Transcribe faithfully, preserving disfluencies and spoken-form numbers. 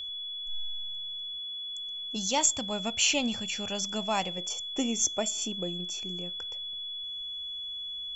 я с тобой вообще не хочу разговаривать ты спасибо интеллект